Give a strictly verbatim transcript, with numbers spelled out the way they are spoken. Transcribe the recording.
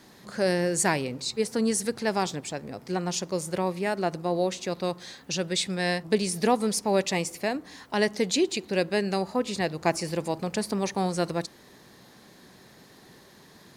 zajęć. Jest to niezwykle ważny przedmiot dla naszego zdrowia, dla dbałości o to, żebyśmy byli zdrowym społeczeństwem, ale te dzieci, które będą chodzić na edukację zdrowotną, często mogą zadbać